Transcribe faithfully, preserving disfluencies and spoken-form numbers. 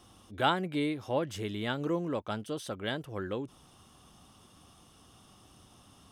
गान गे हो झेलियांगरोंग लोकांचो सगळ्यांत व्हडलो उत्सव.